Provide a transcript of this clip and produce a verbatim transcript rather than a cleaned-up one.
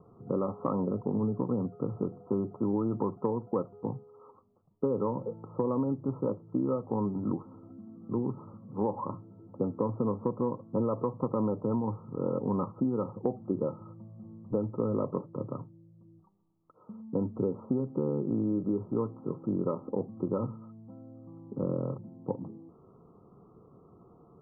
de la sangre común y corriente, se, se distribuye por todo el cuerpo, pero solamente se activa con luz, luz roja. Y entonces nosotros en la próstata metemos eh, unas fibras ópticas dentro de la próstata, entre siete y dieciocho fibras ópticas. Eh,